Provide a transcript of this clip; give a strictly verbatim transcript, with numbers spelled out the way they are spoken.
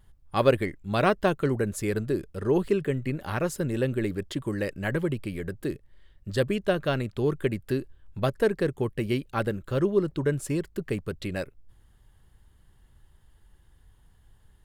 அவர்கள் மராத்தாக்களுடன் சேர்ந்து ரோஹில்கண்டின் அரச நிலங்களை வெற்றிகொள்ள நடவடிக்கை எடுத்து, ஜபிதா கானை தோற்கடித்து பத்தர்கர் கோட்டையை அதன் கருவூலத்துடன் சேர்த்துக் கைப்பற்றினர்.